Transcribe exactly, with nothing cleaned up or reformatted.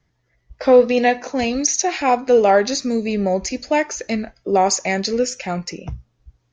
Covina claims to have the largest movie multiplex in Los Angeles County.